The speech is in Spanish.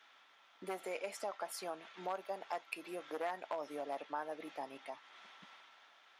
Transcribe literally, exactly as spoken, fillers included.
Desde esta ocasión, Morgan adquirió gran odio a la Armada británica.